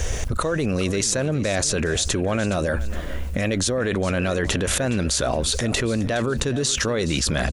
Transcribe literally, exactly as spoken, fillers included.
Accordingly, they sent ambassadors to one another and exhorted one another to defend themselves and to endeavor to destroy these men.